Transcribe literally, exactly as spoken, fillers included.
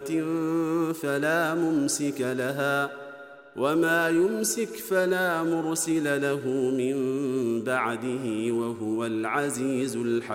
فلا ممسك لها وما يمسك فلا مرسل له من بعده وهو العزيز الحكيم.